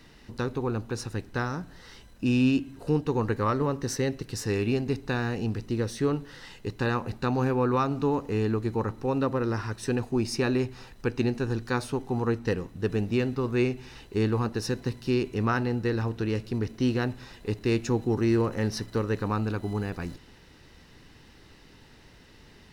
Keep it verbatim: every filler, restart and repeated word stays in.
Contacto con la empresa afectada y junto con recabar los antecedentes que se deriven de esta investigación, está, estamos evaluando eh, lo que corresponda para las acciones judiciales pertinentes del caso, como reitero, dependiendo de eh, los antecedentes que emanen de las autoridades que investigan este hecho ocurrido en el sector de Camán de la comuna de Payén.